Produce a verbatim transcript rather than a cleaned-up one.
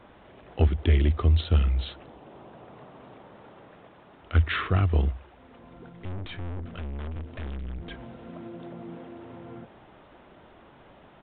of daily concerns. A travel into